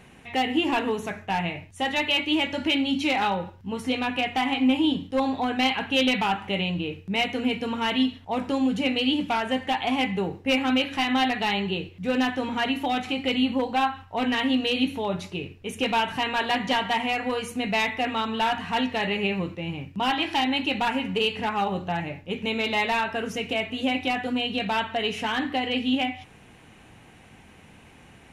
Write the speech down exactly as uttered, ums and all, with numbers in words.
कर ही हल हो सकता है। सजा कहती है तो फिर नीचे आओ। मुस्लिमा कहता है नहीं, तुम और मैं अकेले बात करेंगे। मैं तुम्हें तुम्हारी और तुम मुझे मेरी हिफाजत का अहद दो, फिर हम एक खैमा लगाएंगे जो ना तुम्हारी फौज के करीब होगा और ना ही मेरी फौज के। इसके बाद खैमा लग जाता है और वो इसमें बैठकर मामलात हल कर रहे होते हैं। मालिक खैमे के बाहर देख रहा होता है। इतने में लैला आकर उसे कहती है क्या तुम्हें ये बात परेशान कर रही है